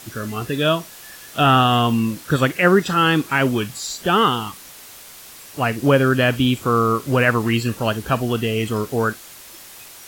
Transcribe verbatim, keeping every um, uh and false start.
or a month ago. Um, cause like every time I would stop, like whether that be for whatever reason for like a couple of days or, or